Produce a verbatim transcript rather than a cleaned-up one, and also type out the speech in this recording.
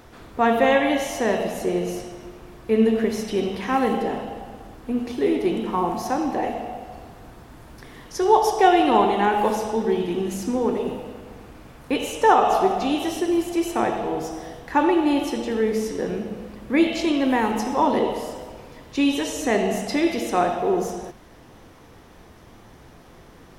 by various services in the Christian calendar, including Palm Sunday. So what's going on in our Gospel reading this morning? It starts with Jesus and his disciples coming near to Jerusalem, reaching the Mount of Olives. Jesus sends two disciples